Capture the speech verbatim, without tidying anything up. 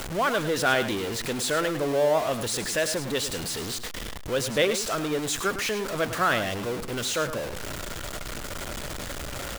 One of his ideas concerning the law of the successive distances was based on the inscription of a triangle in a circle.